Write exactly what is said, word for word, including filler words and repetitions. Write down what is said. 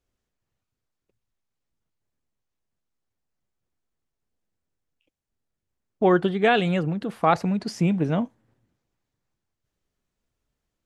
Porto de Galinhas, muito fácil, muito simples, não?